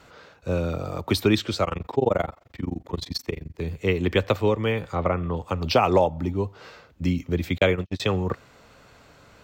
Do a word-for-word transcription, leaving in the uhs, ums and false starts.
Uh, questo rischio sarà ancora più consistente e le piattaforme avranno, hanno già l'obbligo di verificare che non ci sia un